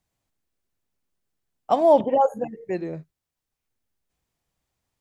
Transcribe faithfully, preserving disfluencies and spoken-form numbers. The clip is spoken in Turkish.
Ama o biraz zevk veriyor.